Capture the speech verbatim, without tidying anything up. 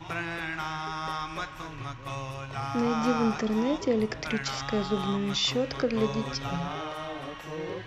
найди в интернете электрическая зубная щетка для детей.